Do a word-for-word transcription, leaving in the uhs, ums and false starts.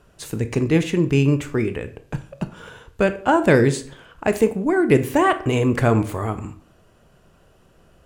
for the condition being treated. But others, I think, where did that name come from?